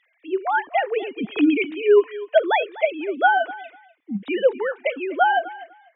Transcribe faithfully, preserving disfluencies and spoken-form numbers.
You want that when you continue to do the life that you love. Do the work that you love.